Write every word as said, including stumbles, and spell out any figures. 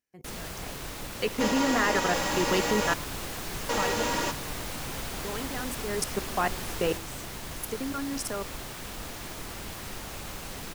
It could be a matter of you waking up, going downstairs to a quiet space, sitting on your sofa,